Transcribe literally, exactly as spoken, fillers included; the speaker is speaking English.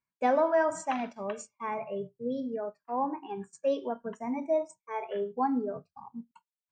Delaware senators had a three-year term and state representatives had a one-year term.